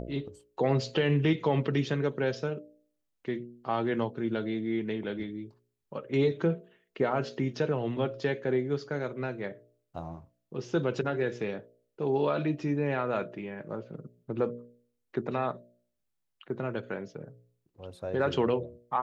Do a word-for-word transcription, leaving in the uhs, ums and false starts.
एक constantly competition का pressure कि आगे नौकरी लगेगी नहीं लगेगी, और एक कि आज टीचर होमवर्क चेक करेगी उसका करना क्या है, हाँ उससे बचना कैसे है। तो वो वाली चीजें याद आती हैं बस। मतलब कितना कितना डिफरेंस है। बहुत सारी मेरा चीजें छोड़ो। हैं।